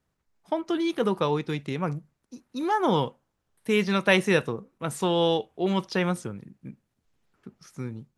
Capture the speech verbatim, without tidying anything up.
本当にいいかどうかは置いといて、まあ、い今の政治の体制だと、まあ、そう思っちゃいますよね。ふ普通に。